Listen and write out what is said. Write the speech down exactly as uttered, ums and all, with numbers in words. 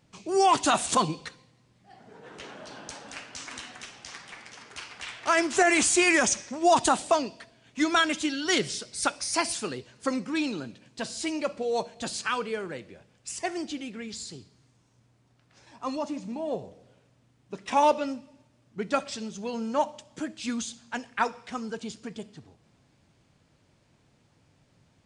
What a funk! I'm very serious. What a funk! Humanity lives successfully from Greenland to Singapore to Saudi Arabia. seventy degrees C. And what is more, the carbon reductions will not produce an outcome that is predictable.